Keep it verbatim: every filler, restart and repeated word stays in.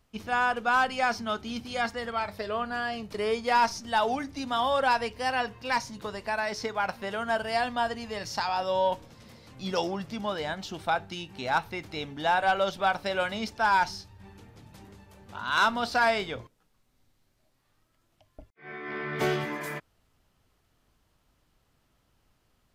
Varias noticias del Barcelona, entre ellas la última hora de cara al clásico, de cara a ese Barcelona-Real Madrid del sábado, y lo último de Ansu Fati que hace temblar a los barcelonistas. ¡Vamos a ello!